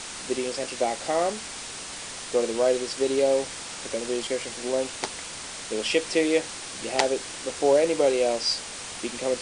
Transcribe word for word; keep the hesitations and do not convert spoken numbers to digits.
video center dot com. Go to the right of this video, click on the video description for the link. It will ship to you. You have it before anybody else. You can come